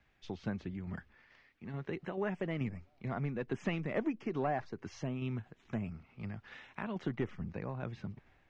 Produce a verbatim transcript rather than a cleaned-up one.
sense of humor. You know, they, they'll laugh at anything. You know, I mean, at the same thing. Every kid laughs at the same thing, you know. Adults are different. They all have some